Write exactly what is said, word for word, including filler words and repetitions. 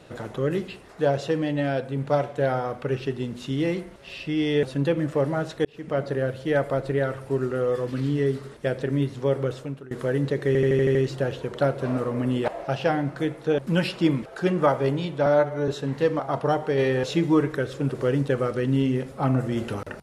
catolici, de asemenea din partea președinției, și suntem informați că și Patriarhia, Patriarhul României i-a trimis vorbă Sfântului Părinte că este așteptat în România. Așa încât nu știm când va veni, dar suntem aproape siguri că Sfântul Părinte va veni anul viitor.